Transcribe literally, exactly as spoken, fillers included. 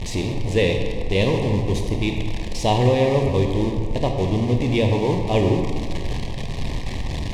আছিল যে তেওঁৰ অনুপস্থিতিত শ্বাহৰয়াৰক হয়তো এটা পদোন্নতি দিয়া হ'ব আৰু